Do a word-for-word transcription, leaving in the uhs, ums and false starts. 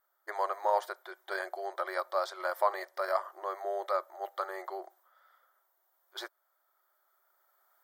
Imoinen maustetyttöjen kuuntelija tai silleen fanittaja, noin muuta, mutta niinku sit